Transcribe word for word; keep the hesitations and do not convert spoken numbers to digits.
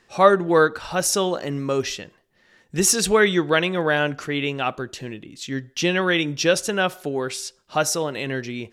hard work, hustle, and motion. This is where you're running around creating opportunities. You're generating just enough force, hustle, and energy